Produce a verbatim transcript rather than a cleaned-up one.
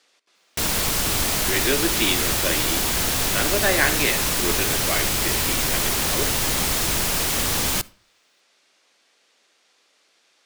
Dywedodd y dyn wrtha i, na fyddai angen fod yn y gwaith i'r chi am y nawr.